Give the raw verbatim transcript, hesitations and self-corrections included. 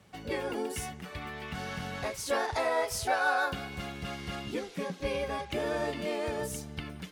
News Extra, extra. You could be the good news.